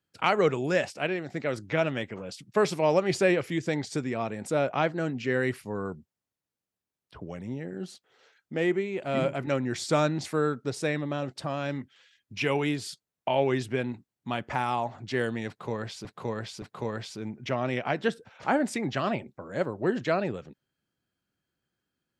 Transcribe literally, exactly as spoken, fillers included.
I wrote a list. I didn't even think I was going to make a list. First of all, let me say a few things to the audience. Uh, I've known Jerry for twenty years, maybe. Uh, mm-hmm. I've known your sons for the same amount of time. Joey's always been my pal. Jeremy, of course, of course, of course. And Johnny, I just, I haven't seen Johnny in forever. Where's Johnny living?